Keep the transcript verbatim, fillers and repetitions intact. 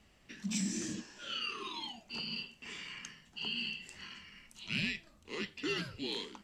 I can't fly.